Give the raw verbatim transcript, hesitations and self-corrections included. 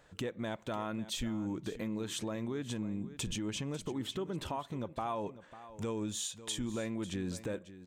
get mapped on to the English language and to Jewish English, but we've still been talking about those two languages that